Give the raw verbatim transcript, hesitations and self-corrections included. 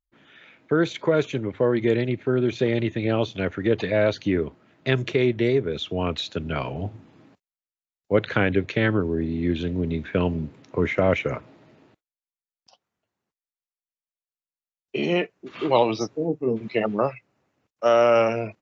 First question before we get any further, say anything else, and I forget to ask you. M K Davis wants to know, what kind of camera were you using when you filmed Oshasha? It, well, it was a film boom camera. Uh,